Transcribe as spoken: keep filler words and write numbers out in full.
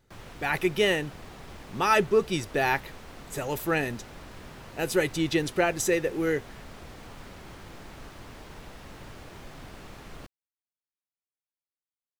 Back again. MyBookie's back. Tell a friend. That's right, D-Gen's proud to say that we're...